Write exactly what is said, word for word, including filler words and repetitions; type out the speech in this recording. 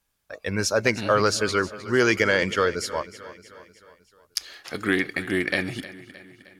And this, I think mm-hmm. our listeners are really going to enjoy this one. Agreed, agreed. And he,